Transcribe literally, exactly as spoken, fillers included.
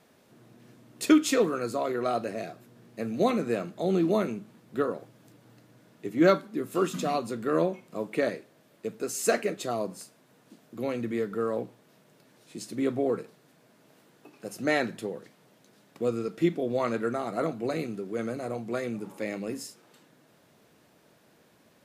Two children is all you're allowed to have. And one of them, only one girl. If you have your first child's a girl, okay. If the second child's going to be a girl, she's to be aborted. That's mandatory. Whether the people want it or not. I don't blame the women. I don't blame the families.